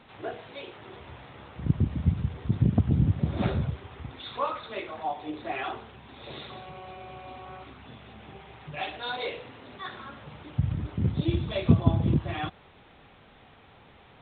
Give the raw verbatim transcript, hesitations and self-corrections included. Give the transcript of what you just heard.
Let's see. Trucks make a honking sound. That's not it. Uh-uh. Jeeps make a honking sound.